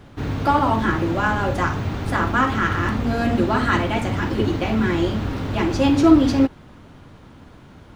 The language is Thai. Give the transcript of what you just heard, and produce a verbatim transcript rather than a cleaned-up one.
ก็ลองหาดูว่าเราจะสามารถหาเงินหรือว่าหารายได้จากทางอื่นอีกได้ไหมอย่างเช่นช่วงนี้ใช่ไหม